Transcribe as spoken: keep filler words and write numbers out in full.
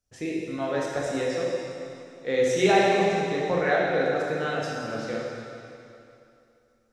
Sí, no ves casi eso. Eh, sí hay cosas en tiempo real, pero es más que nada la simulación.